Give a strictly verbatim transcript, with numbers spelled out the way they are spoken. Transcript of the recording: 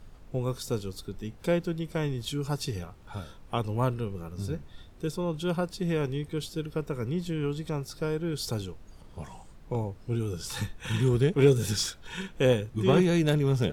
音楽スタジオを作って、いっかいとにかいにじゅうはちへや、はい、あの、ワンルームがあるんですね。うん、で、そのじゅうはちへや入居している方がにじゅうよじかん使えるスタジオ。あら。無料ですね。無料で無料です。ええ。奪い合いになりません。